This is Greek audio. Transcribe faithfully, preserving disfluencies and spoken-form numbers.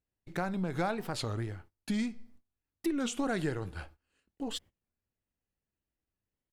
κάνει μεγάλη φασαρία. Τι, τι λες τώρα, γέροντα? Πώς